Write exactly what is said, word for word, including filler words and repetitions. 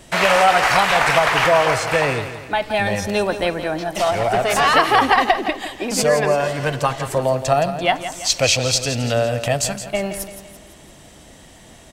You get a lot of comments about the Doris Day. My parents name. knew what they were doing, that's all I have to say. So uh, you've been a doctor for a long time? Yes. Specialist in uh, cancer? In